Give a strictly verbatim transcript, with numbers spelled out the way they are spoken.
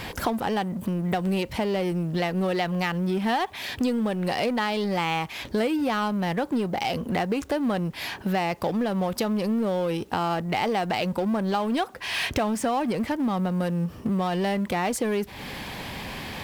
không phải là đồng nghiệp hay là, là người làm ngành gì hết. Nhưng mình nghĩ đây là lý do mà rất nhiều bạn đã biết tới mình, và cũng là một trong những người uh, đã là bạn của mình lâu nhất trong số những khách mời mà mình mời lên cái series.